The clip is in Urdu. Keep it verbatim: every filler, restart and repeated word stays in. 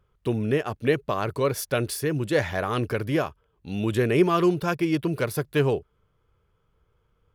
تم نے اپنے پارکور اسٹنٹ سے مجھے حیران کر دیا! مجھے نہیں معلوم تھا کہ یہ تم کر سکتے ہو۔